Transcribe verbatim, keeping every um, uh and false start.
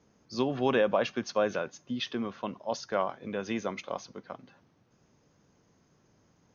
So wurde er beispielsweise als die Stimme von Oscar in der Sesamstraße bekannt.